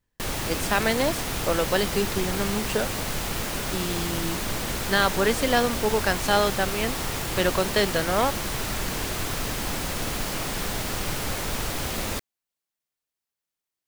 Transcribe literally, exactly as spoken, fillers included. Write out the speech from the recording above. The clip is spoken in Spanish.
exámenes, por lo cual estoy estudiando mucho y nada, por ese lado un poco cansado también, pero contento, ¿no?